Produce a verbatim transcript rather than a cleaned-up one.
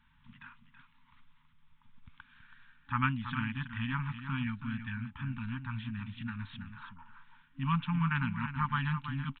다만 이스라엘의 대량 학살 여부에 대한 판단을 당시 내리진 않았습니다. 이번 청문회는 라파 관련 긴급